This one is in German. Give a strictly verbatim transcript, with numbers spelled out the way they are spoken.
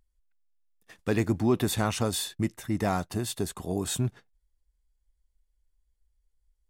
Bei der Geburt des Herrschers Mithridates des Großen